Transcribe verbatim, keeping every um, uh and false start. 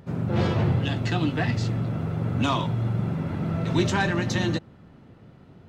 You're not coming back, sir? No. If we try to return to